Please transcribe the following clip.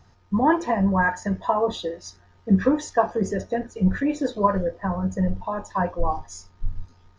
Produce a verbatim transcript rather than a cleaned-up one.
Montan wax and polishes improve scuff resistance, increases water repellence, and imparts high gloss.